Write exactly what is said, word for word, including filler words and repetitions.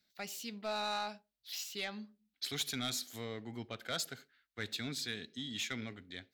Спасибо всем. Слушайте нас в Google подкастах, в iTunes и еще много где.